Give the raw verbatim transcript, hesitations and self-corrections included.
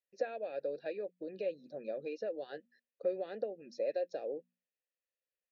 渣華道體育館嘅兒童遊戲室玩，佢玩到唔捨得走